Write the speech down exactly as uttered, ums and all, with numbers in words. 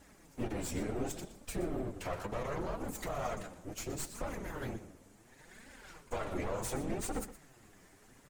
It is used to talk about our love of God, which is primary. But we also use it